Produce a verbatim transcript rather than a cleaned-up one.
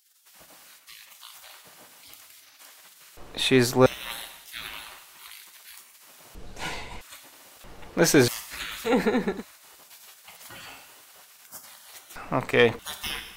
She's li- This is... Okay.